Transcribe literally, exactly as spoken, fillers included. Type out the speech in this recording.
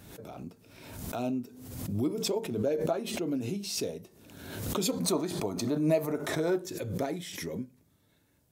band, and we were talking about bass drum, and he said, because up until this point it had never occurred to a bass drum